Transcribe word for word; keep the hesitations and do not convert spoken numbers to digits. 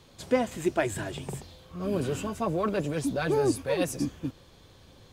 espécies e paisagens. Não, mas eu sou a favor da diversidade das espécies.